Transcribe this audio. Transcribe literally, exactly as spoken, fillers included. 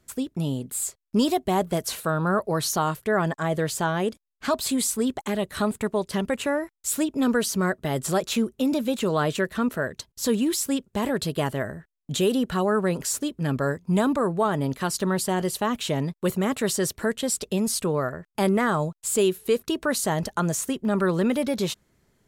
Sleep needs. Need a bed that's firmer or softer on either side? Helps you sleep at a comfortable temperature? Sleep Number Smart Beds let you individualize your comfort, so you sleep better together. J D Power ranks Sleep Number number one in customer satisfaction with mattresses purchased in-store. And now, save fifty percent on the Sleep Number limited edition.